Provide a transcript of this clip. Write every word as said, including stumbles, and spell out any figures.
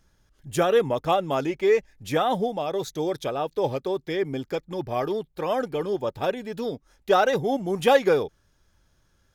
જ્યારે મકાન માલિકે જ્યાં હું મારો સ્ટોર ચલાવતો હતો તે મિલકતનું ભાડું ત્રણ ગણું વધારી દીધું ત્યારે હું મૂંઝાઈ ગયો.